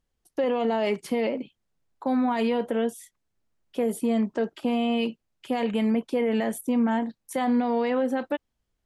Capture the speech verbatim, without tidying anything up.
pero a la vez chévere. Como hay otros que siento que, que alguien me quiere lastimar, o sea, no veo esa persona